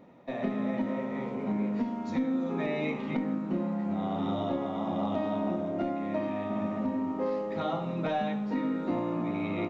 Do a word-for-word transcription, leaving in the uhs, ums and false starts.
To make you come again, come back to me